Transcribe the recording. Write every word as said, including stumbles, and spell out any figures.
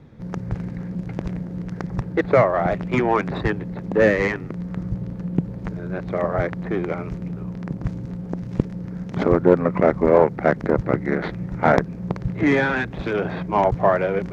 It's all right. He wanted to send it today, and uh, that's all right too. I don't know. So it doesn't look like we're all packed up, I guess. Hiding. Yeah, that's a small part of it.